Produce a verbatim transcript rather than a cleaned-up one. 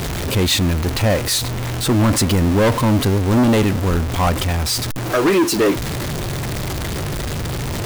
of the text. So once again, welcome to the Illuminated Word Podcast. Our reading today